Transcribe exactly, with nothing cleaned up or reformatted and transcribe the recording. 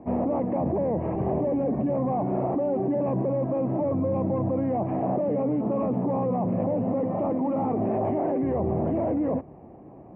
Café con la izquierda, metió la pelota al fondo de la portería, pegadita a la escuadra, espectacular, genio, genio.